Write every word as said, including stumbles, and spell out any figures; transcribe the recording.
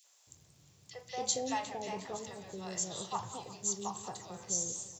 The bench by the back of the river is a hot viewing spot for tourists.